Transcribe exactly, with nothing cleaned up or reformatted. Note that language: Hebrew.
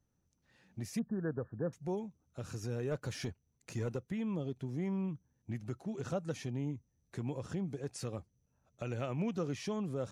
ניסיתי לדפדף בו, אך זה היה קשה, כי הדפים הרטובים נדבקו אחד לשני כמו אחים בעת צרה. על העמוד הראשון